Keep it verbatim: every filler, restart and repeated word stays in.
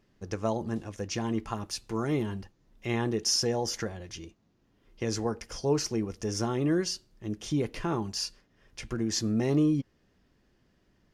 the development of the Johnny Pops brand, and its sales strategy. He has worked closely with designers and key accounts to produce many